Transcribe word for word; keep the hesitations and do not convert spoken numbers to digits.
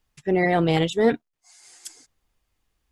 entrepreneurial management.